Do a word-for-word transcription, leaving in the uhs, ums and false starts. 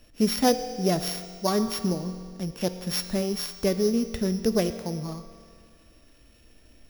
He said yes once more and kept his face steadily turned away from her.